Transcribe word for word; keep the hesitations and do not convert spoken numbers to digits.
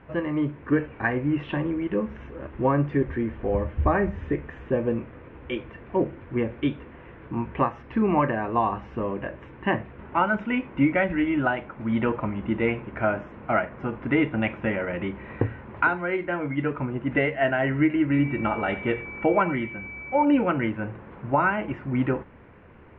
Any good Ivy's shiny Weedles? Uh, one, two, three, four, five, six, seven, eight. Oh, we have eight. Plus two more that I lost, so that's ten. Honestly, do you guys really like Weedle Community Day? Because, alright, so today is the next day already. I'm already done with Weedle Community Day and I really, really did not like it. For one reason. Only one reason. Why is Weedle